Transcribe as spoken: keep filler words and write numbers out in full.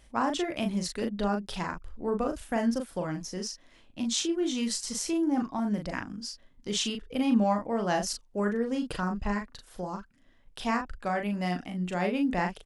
Roger and his good dog Cap were both friends of Florence's, and she was used to seeing them on the downs, the sheep in a more or less orderly, compact flock, Cap guarding them and driving back